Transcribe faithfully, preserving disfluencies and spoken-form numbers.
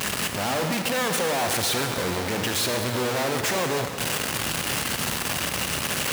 Now be careful, officer, or you'll get yourself into a lot of trouble.